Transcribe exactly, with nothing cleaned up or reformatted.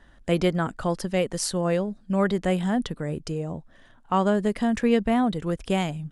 They did not cultivate the soil, nor did they hunt a great deal, although the country abounded with game.